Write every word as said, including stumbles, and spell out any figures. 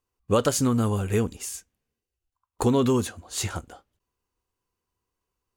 私の名はレオニス。この道場の師範だ。